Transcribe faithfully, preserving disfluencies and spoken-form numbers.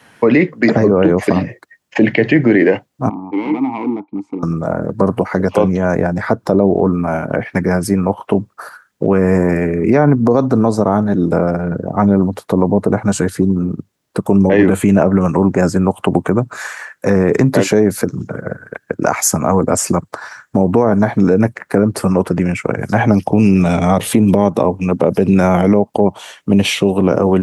وليك أيوه، أيوه بيحطوك في ال فاهمك. في الcategory ده. آه، أنا هاقول لك مثلًا برضه حاجة اتفضل. تانية، يعني حتى لو قُلنا إحنا جاهزين نخطب، ويعني بغض النظر عن ال عن المتطلبات اللي إحنا شايفين تكون موجودة أيوه. فينا قبل ما نقول جاهزين نخطب وكده، آآ أنت حلو. شايف ال الأحسن أو الأسلم موضوع إن إحنا، لإنك اتكلمت في النقطة دي من شوية، إن إحنا نكون عارفين بعض أو نبقى بيننا علاقة من الشغل أو